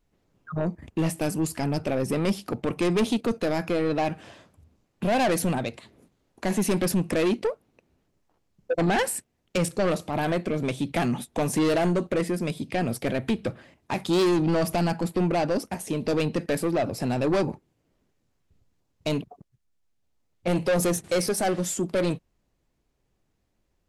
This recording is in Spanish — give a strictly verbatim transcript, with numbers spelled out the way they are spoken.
¿no? La estás buscando a través de México, porque México te va a querer dar rara vez una beca. Casi siempre es un crédito, pero más es con los parámetros mexicanos, considerando precios mexicanos, que repito, aquí no están acostumbrados a ciento veinte pesos la docena de huevo. En- Entonces, eso es algo súper importante.